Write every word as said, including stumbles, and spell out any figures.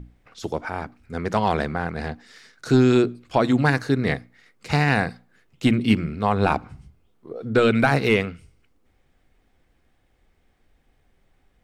สุขภาพนะไม่ต้องเอาอะไรมากนะฮะคือพออายุมากขึ้นเนี่ยแค่กินอิ่มนอนหลับเดินได้เอง